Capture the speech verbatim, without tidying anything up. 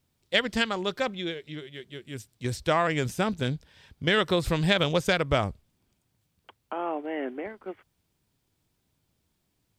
Every time I look up, you, you, you, you, you're starring in something. Miracles from Heaven. What's that about? Oh, man, Miracles.